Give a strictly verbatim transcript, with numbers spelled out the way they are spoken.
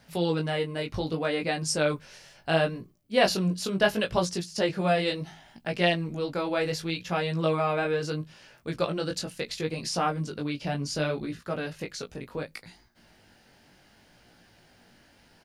four and they and they pulled away again. So um, yeah, some some definite positives to take away. And again, we'll go away this week, try and lower our errors, and we've got another tough fixture against Sirens at the weekend, so we've got to fix up pretty quick.